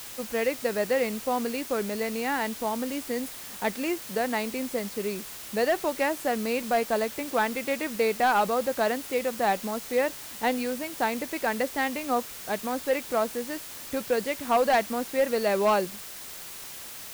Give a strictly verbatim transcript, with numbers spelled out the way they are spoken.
to predict the weather informally for millennia and formally since at least the nineteenth century. Weather forecasts are made by collecting quantitative data about the current state of the atmosphere and using scientific understanding of atmospheric processes to project how the atmosphere will evolve.